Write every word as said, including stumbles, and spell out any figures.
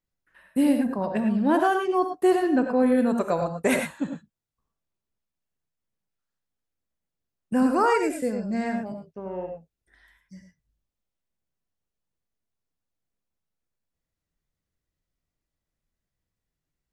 で、なんか、いや、未だに乗ってるんだ、こういうのとか思って。長いですよね、本当。